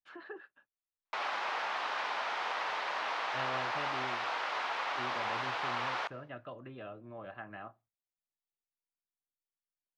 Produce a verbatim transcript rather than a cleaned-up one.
Ê, thế đi đi đợt đấy đi chung nhá, sướng nhà cậu đi ở ngồi ở hàng nào?